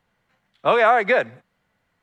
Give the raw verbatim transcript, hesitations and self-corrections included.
Okay, all right, good.